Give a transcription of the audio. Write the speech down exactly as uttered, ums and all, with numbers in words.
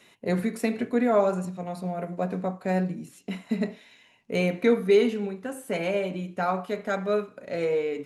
Eu fico sempre curiosa, assim, falo: "Nossa, uma hora eu vou bater um papo com a Alice". Eh, porque eu vejo muita série e tal que acaba, eh